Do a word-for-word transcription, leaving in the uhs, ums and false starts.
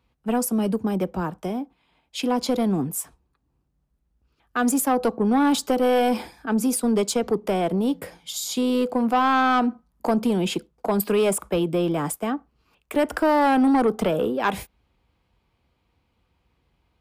vreau să mai duc mai departe și la ce renunț. Am zis autocunoaștere, am zis un de ce puternic și cumva continui și construiesc pe ideile astea. Cred că numărul trei ar fi